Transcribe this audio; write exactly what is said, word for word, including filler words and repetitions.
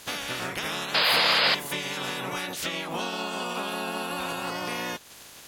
I got a feeling when she walks.